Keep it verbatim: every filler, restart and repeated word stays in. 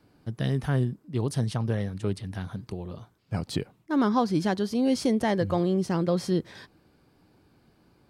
但是它的流程相对来讲就会简单很多了。了解。那蛮好奇一下，就是因为现在的供应商都是